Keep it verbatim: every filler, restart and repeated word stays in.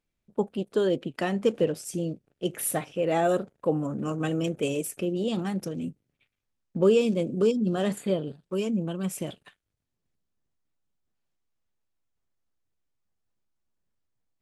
Un poquito de picante, pero sin exagerar como normalmente es. Qué bien, Anthony. Voy a, inten- voy a animar a hacerla, voy a animarme a hacerla.